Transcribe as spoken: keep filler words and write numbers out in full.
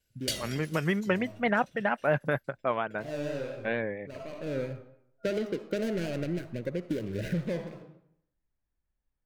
เดี๋ยวมันไม่มันไม่มันไม่ไม่นับไม่นับเออประมาณนั้นเออเออแล้วก็เออก็รู้สึกก็แน่นอนน้ำหนักมันก็ไม่เปลี่ยนอยู่แล้ว